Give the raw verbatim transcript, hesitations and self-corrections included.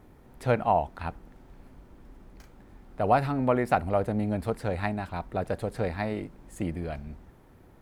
เชิญออกครับแต่ว่าทางบริษัทของเราจะมีเงินชดเชยให้นะครับเราจะชดเชยให้สี่เดือน